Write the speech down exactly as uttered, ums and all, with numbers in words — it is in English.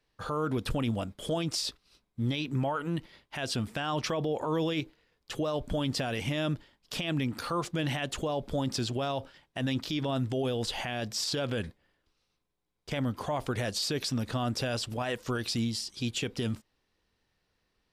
Hurd with twenty-one points. Nate Martin had some foul trouble early, twelve points out of him. Camden Kerfman had twelve points as well, and then Kevon Voiles had seven. Cameron Crawford had six in the contest. Wyatt Fricks, he chipped in.